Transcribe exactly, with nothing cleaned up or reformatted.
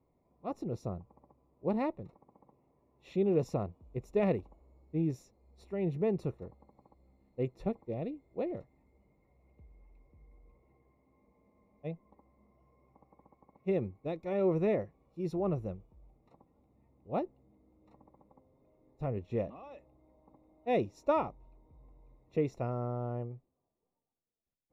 Matsuno-san, what happened? Shinoda-san, it's Daddy. These strange men took her. They took Daddy? Where? Hey? Him, that guy over there. He's one of them. What? Time to jet. Hey, stop! Chase time.